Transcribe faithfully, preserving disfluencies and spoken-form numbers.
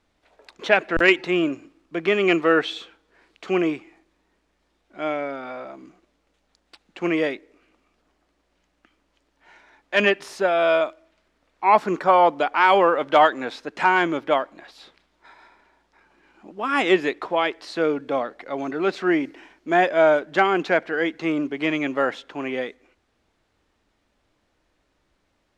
chapter eighteen, beginning in verse twenty, um, twenty-eight. And it's uh, often called the hour of darkness, the time of darkness. Why is it quite so dark, I wonder? Let's read uh, John chapter eighteen, beginning in verse twenty-eight.